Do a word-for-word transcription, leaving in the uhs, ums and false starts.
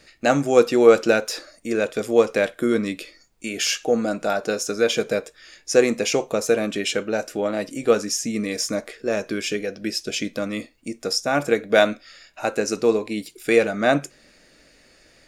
Nem volt jó ötlet, illetve Walter Koenig is kommentálta ezt az esetet, szerinte sokkal szerencsésebb lett volna egy igazi színésznek lehetőséget biztosítani itt a Star Trekben, hát ez a dolog így félrement.